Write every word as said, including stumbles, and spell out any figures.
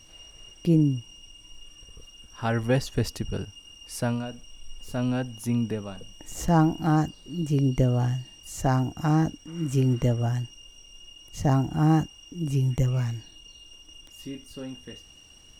Kin Harvest Festival Sangat Sangat Jingdewan Sangat Jingdewan Sangat Jingdewan Sangat Jingdewan Seed Sowing Festival